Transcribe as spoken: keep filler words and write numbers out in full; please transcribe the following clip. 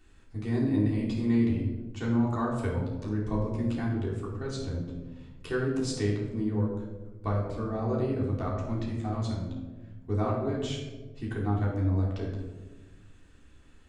Again in eighteen eighty, General Garfield, the Republican candidate for president, carried the state of New York by a plurality of about twenty thousand, without which he could not have been elected.